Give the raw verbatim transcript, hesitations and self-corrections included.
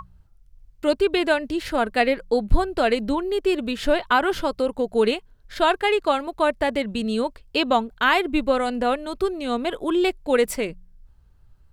প্রতিবেদনটি সরকারের অভ্যন্তরে দুর্নীতির বিষয়ে আরও সতর্ক করে সরকারি কর্মকর্তাদের বিনিয়োগ এবং আয়ের বিবরণ দেওয়ার নতুন নিয়মের উল্লেখ করেছে।